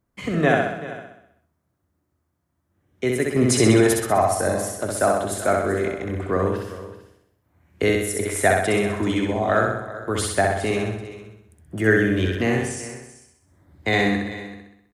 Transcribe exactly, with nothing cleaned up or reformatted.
No. It's a continuous process of self-discovery and growth. It's accepting who you are, respecting your uniqueness, and